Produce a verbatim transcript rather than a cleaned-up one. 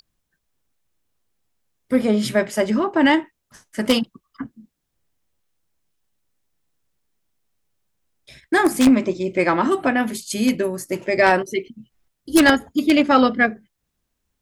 Porque a gente vai precisar de roupa, né? Você tem. Não, sim, vai ter que pegar uma roupa, né? Um vestido, você tem que pegar, não sei o que. E que, não- e que ele falou pra.